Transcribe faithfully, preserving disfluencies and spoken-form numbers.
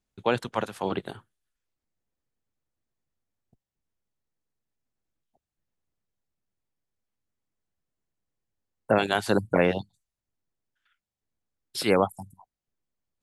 ¿Cuál es tu parte favorita? La venganza de los caídos. Sí, es bastante.